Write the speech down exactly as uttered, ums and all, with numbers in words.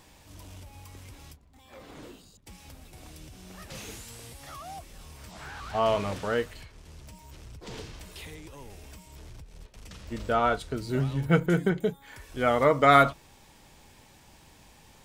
Oh, no break. K O. You dodge Kazuya. Yo, don't dodge.